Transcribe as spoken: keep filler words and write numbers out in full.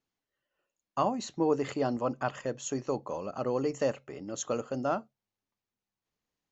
A oes modd i chi anfon archeb swyddogol ar ôl ei dderbyn, os gwelwch yn dda?